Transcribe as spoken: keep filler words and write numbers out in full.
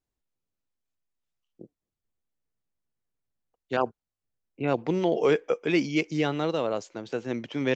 Ya ya bunun o ö- öyle iyi, iyi yanları da var aslında. Mesela sen bütün